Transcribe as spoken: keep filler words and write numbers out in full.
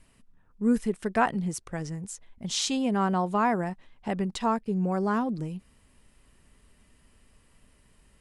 Ruth had forgotten his presence, and she and Aunt Elvira had been talking more loudly.